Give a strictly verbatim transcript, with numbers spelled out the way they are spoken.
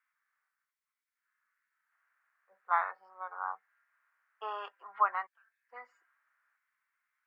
Claro, eso es verdad. Eh, bueno, entonces,